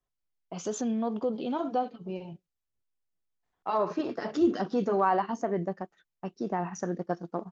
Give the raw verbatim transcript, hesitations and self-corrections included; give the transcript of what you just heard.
احساس ان not good enough ده طبيعي. اه، في اكيد اكيد هو على حسب الدكاترة، اكيد على حسب الدكاترة طبعا.